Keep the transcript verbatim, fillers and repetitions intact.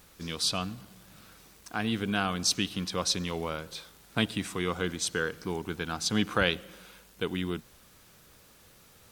in your Son, and even now in speaking to us in your word. Thank you for your Holy Spirit, Lord, within us. And we pray that we would